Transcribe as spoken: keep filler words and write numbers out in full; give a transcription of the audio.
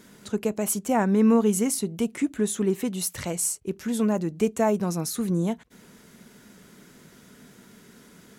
Notre capacité à mémoriser se décuple sous l'effet du stress, et plus on a de détails dans un souvenir,